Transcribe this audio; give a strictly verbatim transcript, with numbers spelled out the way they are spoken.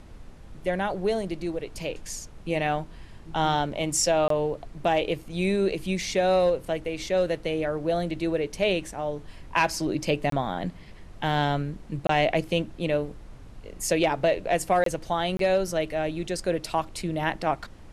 they're not willing to do what it takes, you know? Um, and so, but if you, if you show, if like they show that they are willing to do what it takes, I'll absolutely take them on. Um, but I think, you know, so yeah, but as far as applying goes, like, uh, you just go to talk to nat dot com